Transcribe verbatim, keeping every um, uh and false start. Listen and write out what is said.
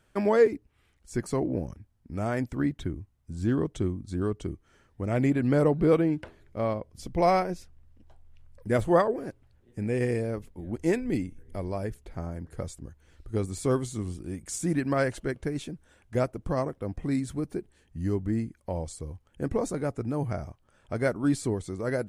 I'm Wade, six oh one, nine three two, oh two oh two. When I needed metal building uh, supplies, that's where I went. And they have in me a lifetime customer because the services exceeded my expectation. Got the product. I'm pleased with it. You'll be also. And plus, I got the know-how. I got resources. I got